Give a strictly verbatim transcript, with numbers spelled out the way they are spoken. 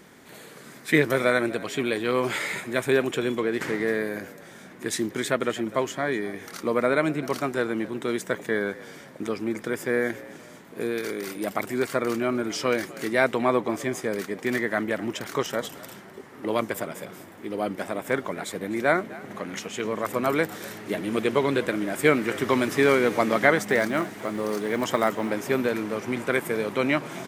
Sí, es verdaderamente posible. Yo ya hace ya mucho tiempo que dije que, que sin prisa pero sin pausa, y lo verdaderamente importante desde mi punto de vista es que en dos mil trece eh, y a partir de esta reunión el P S O E, que ya ha tomado conciencia de que tiene que cambiar muchas cosas, lo va a empezar a hacer, y lo va a empezar a hacer con la serenidad, con el sosiego razonable y al mismo tiempo con determinación. Yo estoy convencido de que cuando acabe este año, cuando lleguemos a la convención del dos mil trece de otoño,